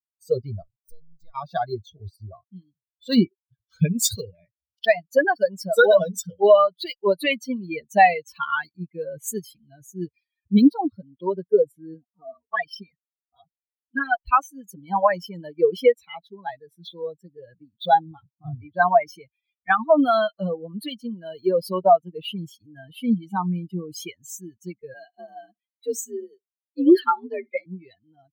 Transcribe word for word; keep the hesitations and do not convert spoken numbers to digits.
设定了增加下列措施啊，嗯，所以很扯哎、欸，对，真的很扯，真的很扯。我, 我最我最近也在查一个事情呢，是民众很多的个资呃外泄啊，那它是怎么样外泄呢？有一些查出来的是说这个理专嘛啊，理专外泄。然后呢，呃，我们最近呢也有收到这个讯息呢，讯息上面就显示这个呃，就是银行的人员呢